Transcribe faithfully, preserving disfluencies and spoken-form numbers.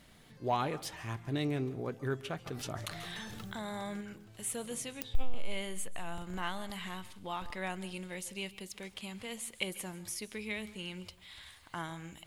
why it's happening and what your objectives are. Um, so the Super Trail is a mile and a half walk around the University of Pittsburgh campus. It's um, superhero themed. Um,